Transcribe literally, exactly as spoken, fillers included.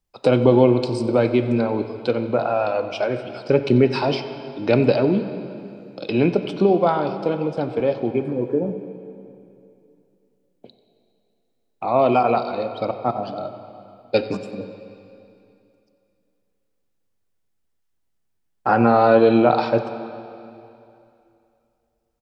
يحط لك بقى جوه البطاطس دي بقى جبنه، ويحط لك بقى مش عارف، يحط لك كميه حشو جامده قوي. اللي انت بتطلبه بقى يحط لك مثلا فراخ وجبنه وكده. اه لا لا، هي بصراحه كانت مفيدة. انا لا حت...